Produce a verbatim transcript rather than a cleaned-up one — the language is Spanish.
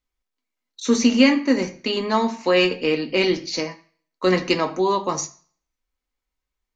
Su siguiente destino fue el Elche, con el que no pudo conseguir